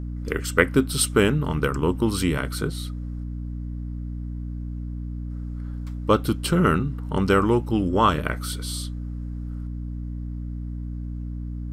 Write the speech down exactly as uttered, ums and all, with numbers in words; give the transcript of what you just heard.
They're expected to spin on their local z-axis, but to turn on their local y-axis.